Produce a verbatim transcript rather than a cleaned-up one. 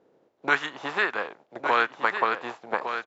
No, he he said that the quali my qualities match.